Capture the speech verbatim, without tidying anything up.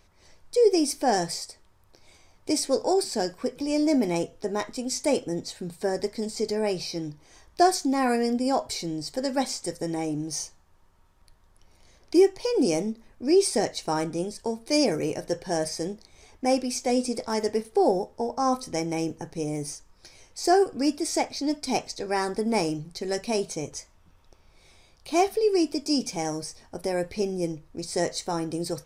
Do these first. This will also quickly eliminate the matching statements from further consideration, thus narrowing the options for the rest of the names. The opinion, research findings or theory of the person may be stated either before or after their name appears, so read the section of text around the name to locate it. Carefully read the details of their opinion, research findings or